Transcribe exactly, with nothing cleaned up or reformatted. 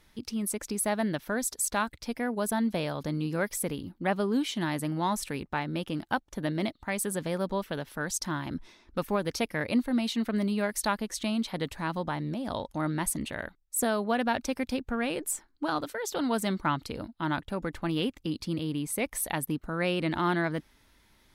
eighteen sixty-seven, the first stock ticker was unveiled in New York City, revolutionizing Wall Street by making up-to-the-minute prices available for the first time. Before the ticker, information from the New York Stock Exchange had to travel by mail or messenger. So what about ticker tape parades? Well, the first one was impromptu, on October twenty-eighth, eighteen eighty-six, as the parade in honor of the